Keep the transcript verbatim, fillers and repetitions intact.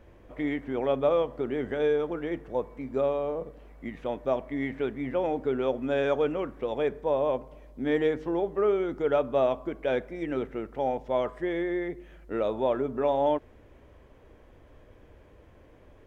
Sur la barque légère les trois petits gars, ils sont partis se disant que leur mère ne le saurait pas. Mais les flots bleus que la barque taquine se sont fâchés, la voile blanche